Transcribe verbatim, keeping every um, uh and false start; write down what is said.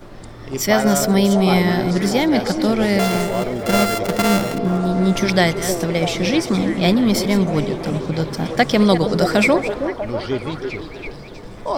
Связано с моими друзьями, которые, которым не чужда эта составляющая жизни, и они меня все время водят там куда-то. Так я много куда хожу.